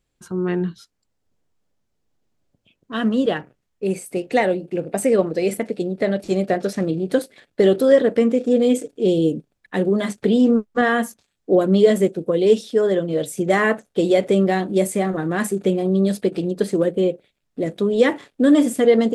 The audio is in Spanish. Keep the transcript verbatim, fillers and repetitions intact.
más o menos. Ah, mira, este, claro, y lo que pasa es que como todavía está pequeñita no tiene tantos amiguitos, pero tú de repente tienes eh, algunas primas o amigas de tu colegio, de la universidad, que ya tengan, ya sean mamás y tengan niños pequeñitos igual que la tuya. No necesariamente